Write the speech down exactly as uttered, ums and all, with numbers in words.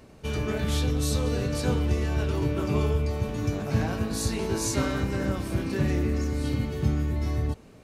Directions, so they tell me I don't know. I haven't seen a sign now for days.